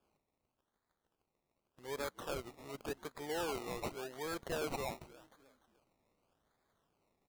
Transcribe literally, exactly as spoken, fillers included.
May that cause you will take the glory of your word carries on.